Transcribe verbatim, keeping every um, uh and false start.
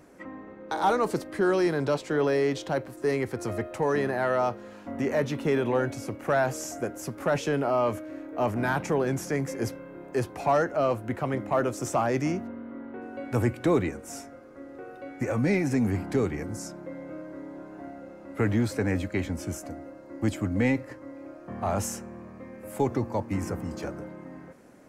I don't know if it's purely an industrial age type of thing, if it's a Victorian era, the educated learn to suppress, that suppression of, of natural instincts is, is part of becoming part of society. The Victorians, the amazing Victorians, produced an education system which would make us photocopies of each other.